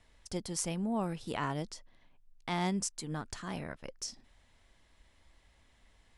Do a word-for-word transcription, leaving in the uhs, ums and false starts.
To say more, he added, and do not tire of it.